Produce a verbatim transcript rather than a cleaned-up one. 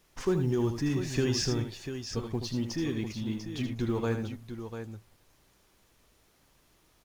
Fois numéroté Ferry cinq, par continuité avec les ducs de Lorraine.